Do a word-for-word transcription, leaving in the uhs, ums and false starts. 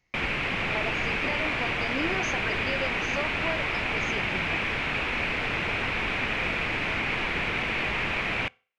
Para cifrar un contenido se requiere un software específico.